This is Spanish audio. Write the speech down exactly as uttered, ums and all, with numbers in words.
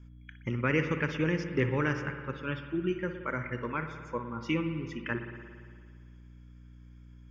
En varias ocasiones dejó las actuaciones públicas para retomar su formación musical.